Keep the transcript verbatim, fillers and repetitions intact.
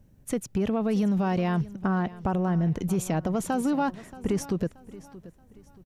тридцать первого января, а парламент десятого созыва приступит